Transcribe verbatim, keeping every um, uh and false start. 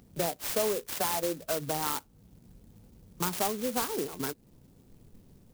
that's so excited about my songs as I am.